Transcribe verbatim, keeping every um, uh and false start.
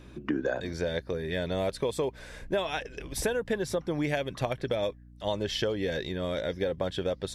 do that. Exactly. Yeah, no, that's cool. So now I, center pin is something we haven't talked about on this show yet. You know, I've got a bunch of epi-